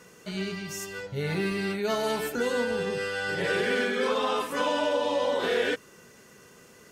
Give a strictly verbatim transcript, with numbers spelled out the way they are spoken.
Et au flot,